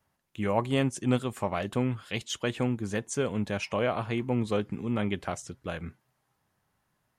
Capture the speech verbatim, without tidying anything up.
Georgiens innere Verwaltung, Rechtsprechung, Gesetze und der Steuererhebung sollten unangetastet bleiben.